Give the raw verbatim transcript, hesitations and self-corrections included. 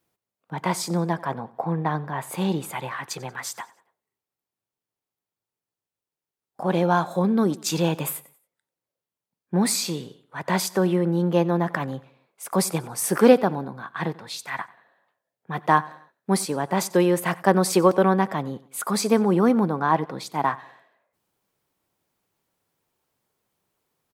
私の中の混乱が整理され始めました。これはほんの一例です。もし私という人間の中に少しでも優れたものがあるとしたら、またもし私という作家の仕事の中に少しでも良いものがあるとしたら、